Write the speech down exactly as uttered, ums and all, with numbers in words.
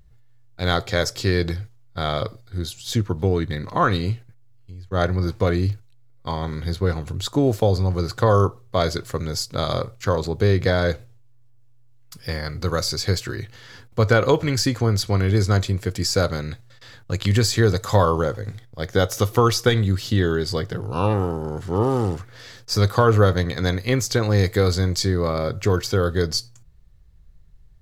an outcast kid uh, who's super bullied named Arnie. He's riding with his buddy on his way home from school, falls in love with his car, buys it from this uh, Charles LeBay guy, and the rest is history. But that opening sequence, when it is nineteen fifty-seven, like, you just hear the car revving. Like, that's the first thing you hear is like the rrr, rrr. So the car's revving, and then instantly it goes into uh, George Thorogood's